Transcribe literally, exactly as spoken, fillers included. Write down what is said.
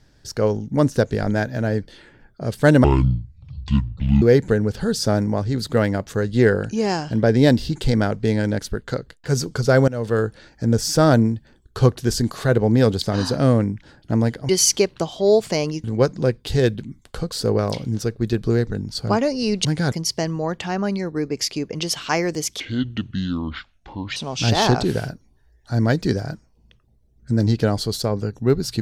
Let's go one step beyond that. And I, a friend of mine did Blue Apron with her son while he was growing up for a year. Yeah. And by the end, he came out being an expert cook. Because because I went over and the son cooked this incredible meal just on his own. And I'm like, oh, just skip the whole thing. You, what like kid cooks so well? And he's like, we did Blue Apron. So why don't you oh my God. can spend more time on your Rubik's Cube and just hire this kid to be your personal chef? I should do that. I might do that. And then he can also solve the Rubik's Cube.